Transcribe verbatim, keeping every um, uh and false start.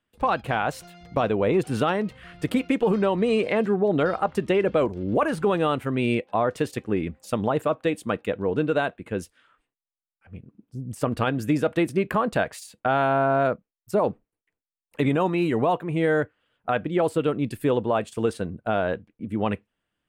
Podcast, by the way, is designed to keep people who know me, Andrew Woolner, up to date about what is going on for me artistically. Some life updates might get rolled into that because, I mean, sometimes these updates need context. Uh, so, if you know me, you're welcome here, uh, but you also don't need to feel obliged to listen. Uh, if you want to